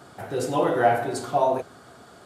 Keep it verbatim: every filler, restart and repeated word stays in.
This lower graft is called